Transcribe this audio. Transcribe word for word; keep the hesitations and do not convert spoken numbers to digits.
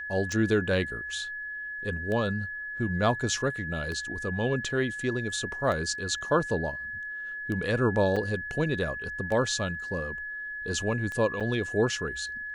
all drew their daggers, and one whom Malchus recognized with a momentary feeling of surprise as Carthalon, whom Adherbal had pointed out at the Barcine Club as one who thought only of horse racing,